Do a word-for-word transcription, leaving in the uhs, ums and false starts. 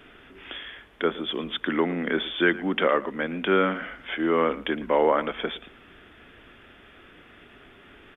dass es uns gelungen ist, sehr gute Argumente für den Bau einer festen